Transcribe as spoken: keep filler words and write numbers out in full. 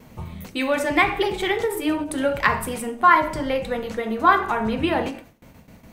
Viewers on Netflix shouldn't assume to look at season five till late twenty twenty-one or maybe early